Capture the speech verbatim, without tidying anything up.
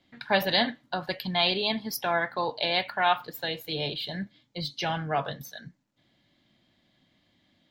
President of the Canadian Historical Aircraft Association is John Robinson.